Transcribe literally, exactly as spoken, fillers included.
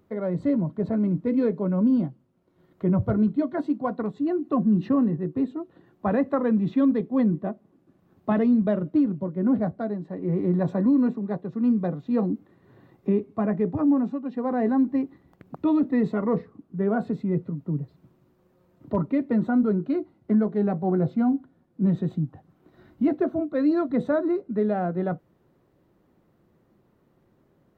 Agradecemos, que es al Ministerio de Economía, que nos permitió casi cuatrocientos millones de pesos para esta rendición de cuenta, para invertir, porque no es gastar en, en la salud, no es un gasto, es una inversión, eh, para que podamos nosotros llevar adelante todo este desarrollo de bases y de estructuras. ¿Por qué? Pensando en qué, en lo que la población necesita. Y este fue un pedido que sale de la... De la